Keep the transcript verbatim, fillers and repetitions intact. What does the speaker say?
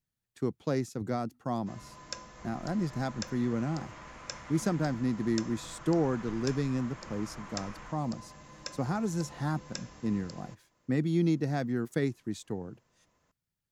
to a place of God's promise. Now, that needs to happen for you and I. We sometimes need to be restored to living in the place of God's promise. So how does this happen in your life? Maybe you need to have your faith restored.